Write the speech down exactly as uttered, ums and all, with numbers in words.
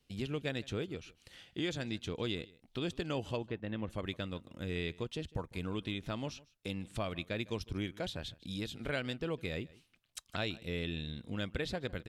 Y es lo que han hecho ellos. Ellos han dicho, oye, todo este know-how que tenemos fabricando eh, coches, ¿por qué no lo utilizamos en fabricar y construir casas? Y es realmente lo que hay. Hay el, una empresa que pertenece